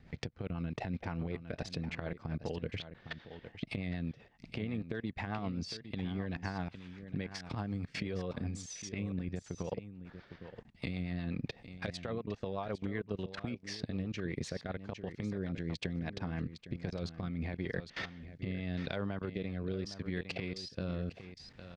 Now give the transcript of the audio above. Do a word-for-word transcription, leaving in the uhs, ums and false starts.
to put on a ten pound weight vest and try to climb boulders. And gaining thirty pounds in a year and a half makes climbing feel insanely difficult. And I struggled with a lot of weird little tweaks and injuries. I got a couple finger injuries during that time because I was climbing heavier. And I remember getting a really severe case of